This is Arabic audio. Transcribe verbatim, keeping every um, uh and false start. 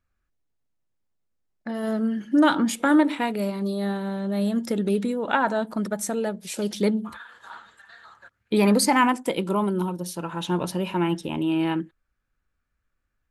أم، لا، مش بعمل حاجة يعني. آه، نيمت البيبي وقاعدة كنت بتسلى بشوية لب. يعني بصي، أنا عملت إجرام النهاردة الصراحة عشان أبقى صريحة معاكي يعني.